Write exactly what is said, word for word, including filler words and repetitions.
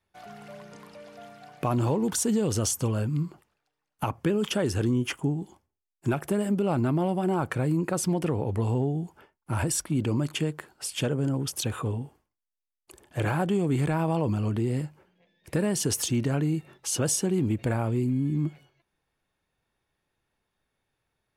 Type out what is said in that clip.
Pan Holub seděl za stolem a pil čaj z hrníčku, na kterém byla namalovaná krajinka s modrou oblohou a hezký domeček s červenou střechou. Rádio vyhrávalo melodie, které se střídaly s veselým vyprávěním